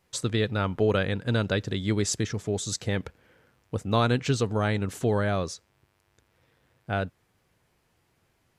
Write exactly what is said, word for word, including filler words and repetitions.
the Vietnam border and inundated a U S Special Forces camp with nine inches of rain in four hours. Uh,